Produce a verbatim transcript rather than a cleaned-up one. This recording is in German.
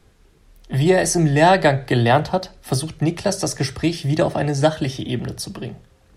Wie er es im Lehrgang gelernt hat, versucht Niklas das Gespräch wieder auf eine sachliche Ebene zu bringen.